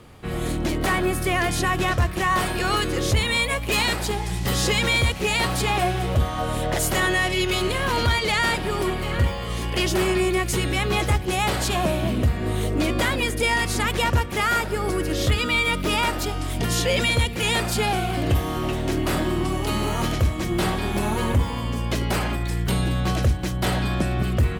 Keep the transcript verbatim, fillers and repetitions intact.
Не дай мне сделать шаг, я по краю. Держи меня крепче, держи меня крепче. Останови меня, умоляю. Прижми меня к себе, мне так легче. Не дай мне сделать шаг, я по краю. Держи меня крепче, держи меня крепче.